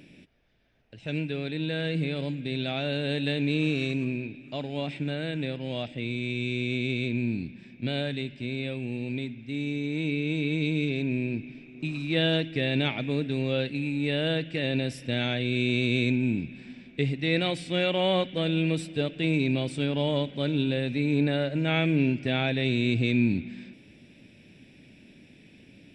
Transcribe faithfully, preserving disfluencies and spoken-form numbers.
الحمد لله رب العالمين الرحمن الرحيم مالك يوم الدين إياك نعبد وإياك نستعين اهدنا الصراط المستقيم صراط الذين أنعمت عليهم